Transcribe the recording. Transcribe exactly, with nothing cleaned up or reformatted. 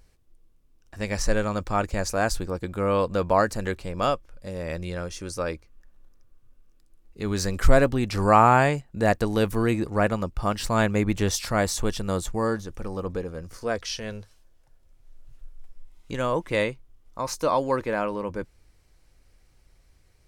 I think I said it on the podcast last week, like a girl, the bartender came up and, you know, she was like, it was incredibly dry, that delivery right on the punchline. Maybe just try switching those words or put a little bit of inflection. You know, okay, I'll still, I'll work it out a little bit.